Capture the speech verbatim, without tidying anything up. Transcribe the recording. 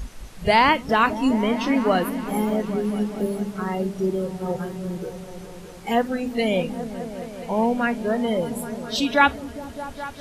That documentary was everything I didn't know I needed. Everything. Oh my goodness. She dropped